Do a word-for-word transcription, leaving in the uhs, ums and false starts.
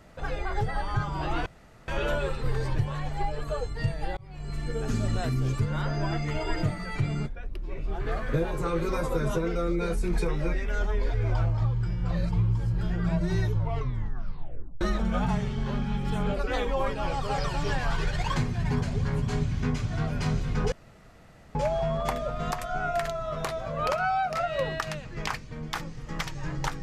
Evet arkadaşlar, sen de önlersin çalacak.